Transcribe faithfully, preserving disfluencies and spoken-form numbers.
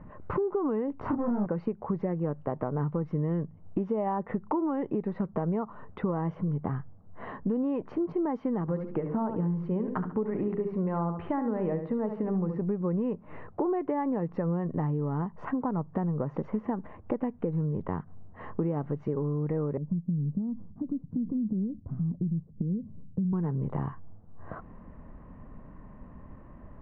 풍금을 쳐보는 것이 고작이었다던 아버지는 이제야 그 꿈을 이루셨다며 좋아하십니다. 눈이 침침하신 아버지께서 연신 악보를 읽으시며 피아노에 열중하시는 모습을 보니 꿈에 대한 열정은 나이와 상관없다는 것을 새삼 깨닫게 됩니다. 우리 아버지 오래오래 사시면서 하고 싶은 꿈들 다 이루시길 응원합니다.